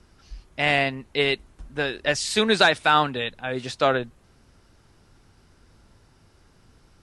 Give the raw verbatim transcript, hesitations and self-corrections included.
and it the as soon as I found it, I just started